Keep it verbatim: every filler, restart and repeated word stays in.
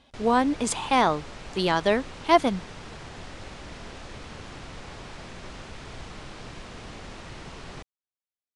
One is hell, the other heaven.